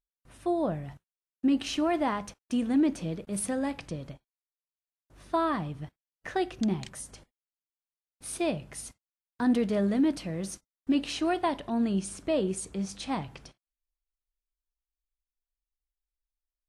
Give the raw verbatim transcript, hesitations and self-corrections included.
four. Make sure that Delimited is selected. five. Click Next. six. Under Delimiters, make sure that only Space is checked.